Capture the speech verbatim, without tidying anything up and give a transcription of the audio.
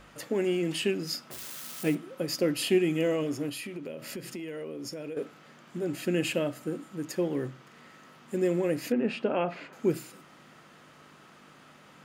twenty inches. I, I start shooting arrows, and I shoot about fifty arrows at it, and then finish off the, the tiller. And then when I finished off with